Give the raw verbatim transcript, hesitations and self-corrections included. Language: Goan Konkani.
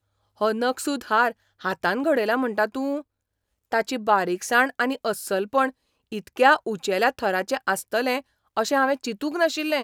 हो नकसूद हार हातान घडयला म्हणटा तूं? ताची बारीकसाण आनी अस्सलपण इतक्या उंचेल्या थराचें आसतलें अशें हांवें चिंतूंक नाशिल्लें.